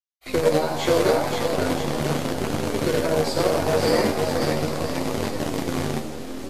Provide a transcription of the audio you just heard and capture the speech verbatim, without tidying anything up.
shoulder, shoulder, shoulder. Good, so, okay.